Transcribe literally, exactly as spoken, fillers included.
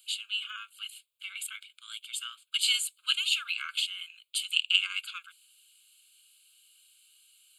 should we have with very smart people like yourself, which is, what is your reaction to the A I conversation?